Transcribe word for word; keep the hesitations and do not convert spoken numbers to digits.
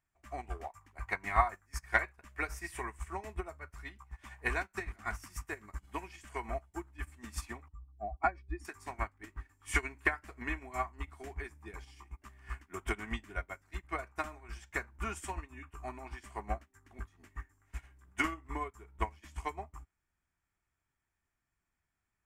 endroit. La caméra est discrète, placée sur le flanc de la batterie. Elle intègre un système d'enregistrement haute définition en H D sept cent vingt p sur une carte mémoire micro S D H C. L'autonomie de la batterie peut atteindre jusqu'à deux cents minutes en enregistrement continu. Deux modes d'enregistrement.